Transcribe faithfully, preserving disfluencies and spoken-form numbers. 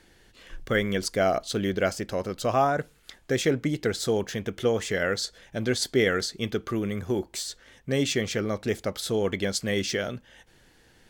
På engelska så lyder det citatet så här: They shall beat their swords into plowshares and their spears into pruning hooks. Nation shall not lift up sword against nation.